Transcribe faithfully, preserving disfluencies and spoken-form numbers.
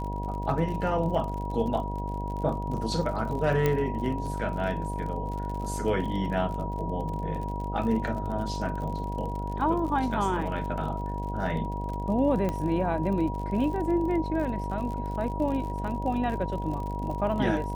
アメリカをまあこうまあまあどちらかというと憧れで現実感ないですけど、すごいいいなと思うので、アメリカの話なんかもちょっと聞かせてもらえたら、はい。そうですね。いやでも国が全然違うね。参考に参考になるかちょっとまわからないです